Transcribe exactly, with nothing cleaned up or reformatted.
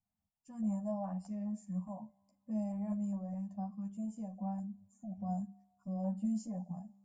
这年的晚些时候被任命为团和军械官副官和军械官。